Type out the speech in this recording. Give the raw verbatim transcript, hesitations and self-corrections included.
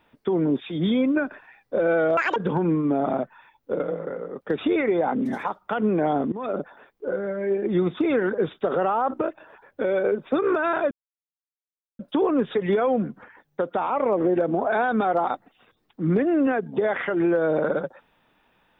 تونسيين عددهم كثير يعني حقا يثير الاستغراب. ثم تونس اليوم تتعرض إلى مؤامرة من الداخل